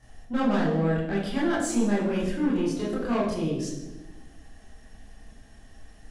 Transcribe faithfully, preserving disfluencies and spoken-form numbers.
No, my lord, I cannot see my way through these difficulties.